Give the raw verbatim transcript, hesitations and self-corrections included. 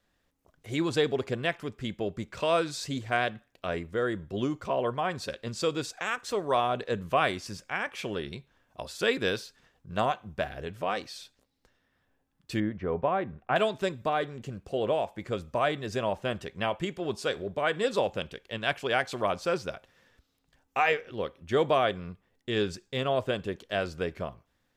he was able to connect with people because he had a very blue-collar mindset. And so this Axelrod advice is actually, I'll say this, not bad advice to Joe Biden. I don't think Biden can pull it off because Biden is inauthentic. Now, people would say, well, Biden is authentic. And actually, Axelrod says that. I look, Joe Biden is inauthentic as they come.